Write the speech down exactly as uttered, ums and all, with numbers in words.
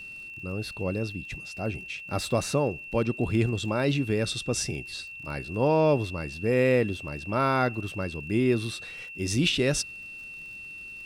Não escolhe as vítimas, tá, gente? A situação pode ocorrer nos mais diversos pacientes. Mais novos, mais velhos, mais magros, mais obesos. Existe essa